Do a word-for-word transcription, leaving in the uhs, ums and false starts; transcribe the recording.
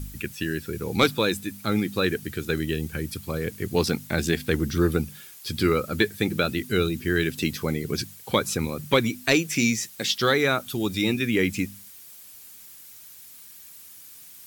take it seriously at all. Most players did, only played it because they were getting paid to play it. It wasn't as if they were driven to do it. A bit, think about the early period of T twenty. It was quite similar. By the eighties, Australia, towards the end of the eighties,